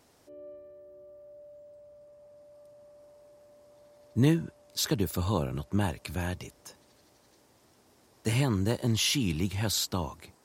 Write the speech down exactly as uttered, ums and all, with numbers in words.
Nu ska du få höra något märkvärdigt. Det hände en kylig höstdag